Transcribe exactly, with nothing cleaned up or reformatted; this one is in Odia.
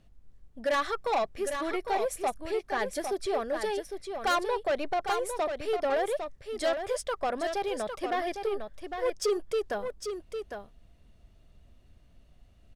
ଗ୍ରାହକ ଅଫିସ୍ ଗୁଡ଼ିକରେ ସଫେଇ କାର୍ଯ୍ୟସୂଚୀ ଅନୁଯାୟୀ କାମ କରିବା ପାଇଁ ସଫେଇ ଦଳରେ ଯଥେଷ୍ଟ କର୍ମଚାରୀ ନଥିବା ହେତୁ ମୁଁ ଚିନ୍ତିତ।